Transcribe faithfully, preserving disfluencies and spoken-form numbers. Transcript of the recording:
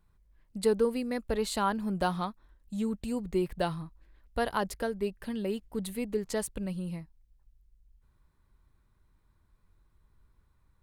ਜਦੋਂ ਵੀ ਮੈਂ ਪਰੇਸ਼ਾਨ ਹੁੰਦਾ ਹਾਂ, ਯੂਟਿਊਬ ਦੇਖਦਾ ਹਾਂ, ਪਰ ਅੱਜਕੱਲ੍ਹ ਦੇਖਣ ਲਈ ਕੁੱਝ ਵੀ ਦਿਲਚਸਪ ਨਹੀਂ ਹੈ।